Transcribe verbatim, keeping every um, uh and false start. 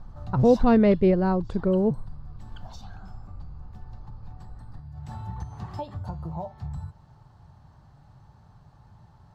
I hope I may be allowed to go. はい、確保。